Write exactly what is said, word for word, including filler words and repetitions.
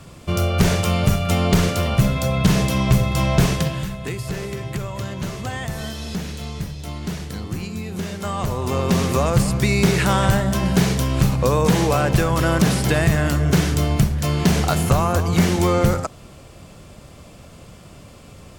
Behind. Oh, I don't understand. I thought you were